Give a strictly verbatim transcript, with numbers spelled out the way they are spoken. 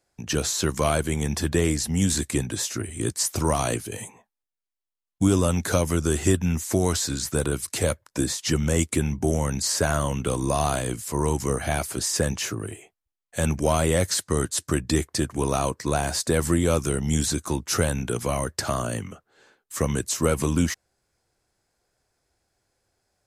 just surviving in today's music industry. It's thriving. We'll uncover the hidden forces that have kept this Jamaican-born sound alive for over half a century, and why experts predict it will outlast every other musical trend of our time, from its revolution